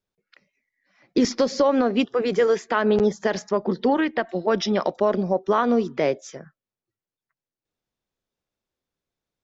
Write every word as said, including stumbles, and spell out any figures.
І стосовно відповіді листа Міністерства культури та погодження опорного плану йдеться.